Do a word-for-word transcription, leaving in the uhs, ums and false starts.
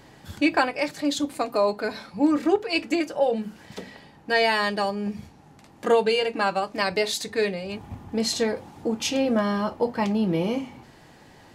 Hier kan ik echt geen soep van koken. Hoe roep ik dit om? Nou ja, en dan probeer ik maar wat naar best te kunnen. mister Uchema Okanime.